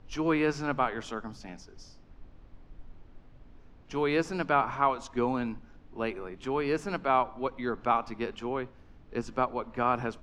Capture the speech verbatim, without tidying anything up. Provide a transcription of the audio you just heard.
Joy isn't about your circumstances. Joy isn't about how it's going lately. Joy isn't about what you're about to get. Joy is about what God has